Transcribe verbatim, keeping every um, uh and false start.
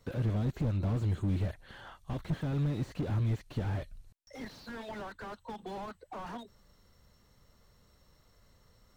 रिवायती अंदाज में हुई है। आपके ख्याल में इसकी अहमियत क्या है? इस मुलाकात को बहुत अहम